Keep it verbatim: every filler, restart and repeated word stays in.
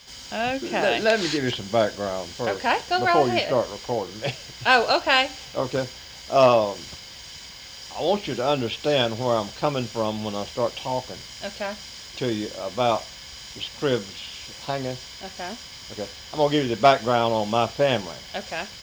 Okay. Let, let me give you some background first. Okay, go right ahead. Before you start recording me. Oh, okay. Okay. Um, I want you to understand where I'm coming from when I start talking. Okay. To you about this cribs hanging. Okay. Okay. I'm gonna give you the background on my family. Okay.